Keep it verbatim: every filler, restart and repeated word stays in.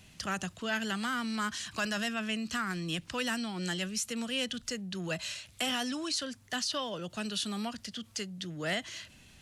trovata a curare la mamma quando aveva vent'anni e poi la nonna, le ha viste morire tutte e due. Era lui sol- da solo quando sono morte tutte e due.